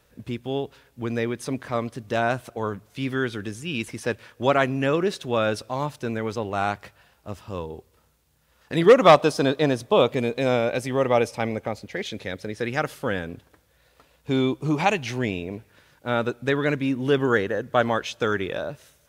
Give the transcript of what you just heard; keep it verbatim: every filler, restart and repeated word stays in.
People, when they would succumb to death or fevers or disease, he said, what I noticed was often there was a lack of hope. And he wrote about this in, a, in his book, in a, uh, as he wrote about his time in the concentration camps, and he said he had a friend who, who had a dream uh, that they were going to be liberated by March thirtieth.